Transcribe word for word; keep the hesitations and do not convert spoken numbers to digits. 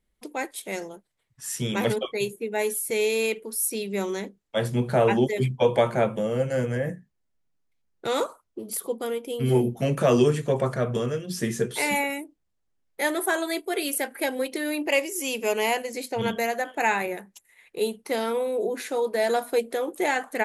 do Coachella. Sim, Mas mas, não sei se vai ser possível, né? mas no calor Até... de Copacabana, né? Hã? Desculpa, eu não No, entendi. com o calor de Copacabana, não sei se é possível. É, eu não falo nem por isso, é porque é muito imprevisível, né? Eles estão na Sim. beira da praia. Então, o show dela foi tão teatral.